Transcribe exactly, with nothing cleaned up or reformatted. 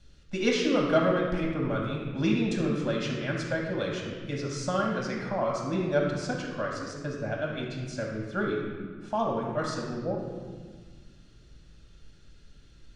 The issue of government paper money leading to inflation and speculation is assigned as a cause leading up to such a crisis as that of eighteen seventy-three, following our Civil War.